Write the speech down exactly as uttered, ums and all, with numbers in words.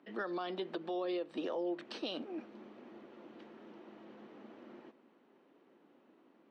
It reminded the boy of the old king.